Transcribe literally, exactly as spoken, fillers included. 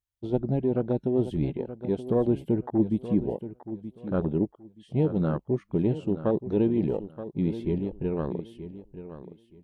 Загнали рогатого зверя, и оставалось только убить его. Как вдруг с неба на опушку леса упал горовелет, и веселье прервалось.